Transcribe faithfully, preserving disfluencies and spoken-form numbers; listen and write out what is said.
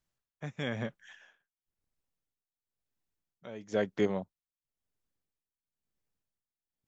Exactement.